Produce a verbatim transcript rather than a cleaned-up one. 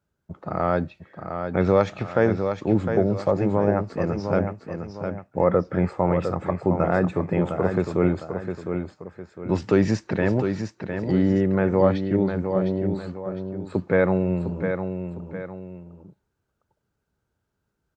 Vontade, vontade, mas eu acho que faz, eu acho que os faz, bons fazem valer a pena, sabe? Pena, sabe? Ora, principalmente Ora, na faculdade, eu tenho os professores, professores, professores dos dois extremos, dois extremos e, mas eu acho que os mas eu acho que, mas eu acho que superam, superam, superam